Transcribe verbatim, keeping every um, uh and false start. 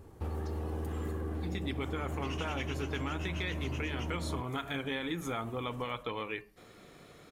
Di poter affrontare queste tematiche in prima persona e realizzando laboratori.